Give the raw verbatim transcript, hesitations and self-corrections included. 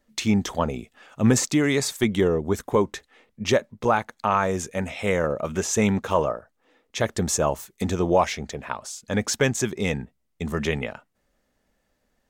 nineteen twenty, a mysterious figure with, quote, jet-black eyes and hair of the same color, checked himself into the Washington House, an expensive inn in Virginia.